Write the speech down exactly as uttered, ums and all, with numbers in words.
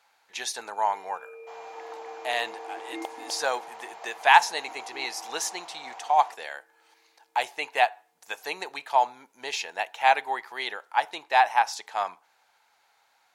just in the wrong order. And it, so the, the fascinating thing to me is listening to you talk there. I think that the thing that we call mission, that category creator, I think that has to come